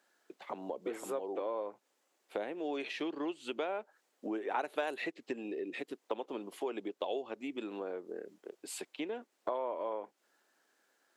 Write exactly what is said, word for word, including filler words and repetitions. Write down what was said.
بيحمروه بالظبط اه فاهم، ويحشوا الرز بقى، وعارف بقى الحته الحته الطماطم اللي من فوق اللي بيقطعوها دي بالسكينه اه اه